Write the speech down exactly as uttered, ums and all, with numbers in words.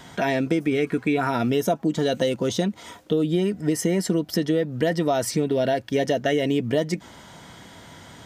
Time पे भी है, क्योंकि यहाँ हमेशा पूछा जाता है ये क्वेश्चन। तो ये विशेष रूप से जो है ब्रजवासियों द्वारा किया जाता है, यानी ब्रज